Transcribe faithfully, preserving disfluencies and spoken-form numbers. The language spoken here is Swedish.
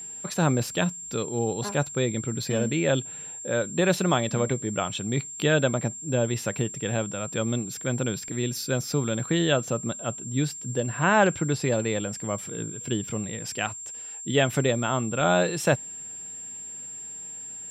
Och det här med skatt och, och skatt på egenproducerad mm. el. Det resonemanget har varit uppe i branschen mycket, där, man kan, där vissa kritiker hävdar att ja, men ska, vänta nu, ska vi Svensk Solenergi, alltså att, att just den här producerade elen ska vara fri från skatt. Jämför det med andra sätt.